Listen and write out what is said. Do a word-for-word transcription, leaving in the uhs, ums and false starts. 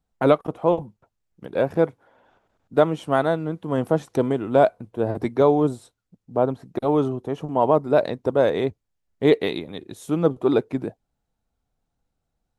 علاقة حب من الاخر. ده مش معناه ان انتوا ما ينفعش تكملوا، لا انت هتتجوز. بعد ما تتجوز وتعيشوا مع بعض، لا انت بقى ايه، ايه, إيه يعني السنة بتقول لك كده.